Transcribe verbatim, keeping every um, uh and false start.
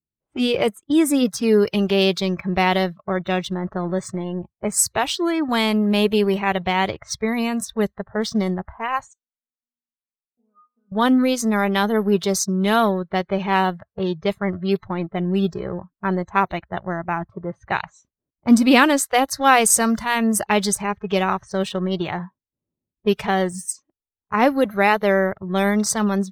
See, it's easy to engage in combative or judgmental listening, especially when maybe we had a bad experience with the person in the past. One reason or another, we just know that they have a different viewpoint than we do on the topic that we're about to discuss. And to be honest, that's why sometimes I just have to get off social media, because I would rather learn someone's